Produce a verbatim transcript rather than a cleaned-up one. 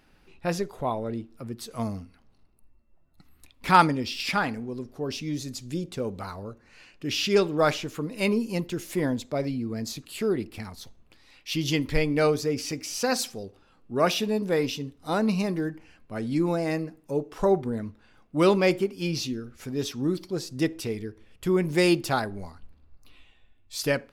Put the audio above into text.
has a quality of its own. Communist China will, of course, use its veto power to shield Russia from any interference by the U N Security Council. Xi Jinping knows a successful Russian invasion, unhindered by U N opprobrium, will make it easier for this ruthless dictator to invade Taiwan. Step